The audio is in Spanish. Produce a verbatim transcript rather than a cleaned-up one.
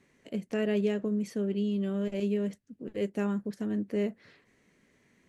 estar allá con mi sobrino. Ellos est- estaban justamente